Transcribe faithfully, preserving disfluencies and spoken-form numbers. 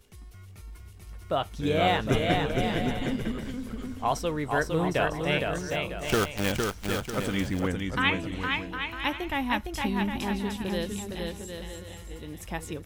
Fuck yeah, yeah, yeah. Also, revert Mundo. Sure, yeah, sure, yeah. That's an easy win. That's an easy I, win. I, I, I think I have I think two I have answers for this. For this. And it's Cassiopeia.